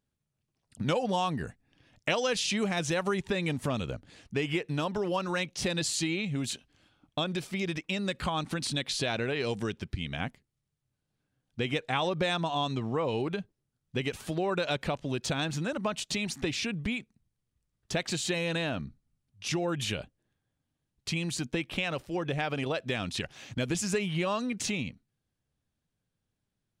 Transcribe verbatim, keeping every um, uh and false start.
No longer. L S U has everything in front of them. They get number one ranked Tennessee, who's undefeated in the conference next Saturday over at the P M A C. They get Alabama on the road. They get Florida a couple of times, and then a bunch of teams that they should beat. Texas A and M, Georgia, teams that they can't afford to have any letdowns here. Now, this is a young team.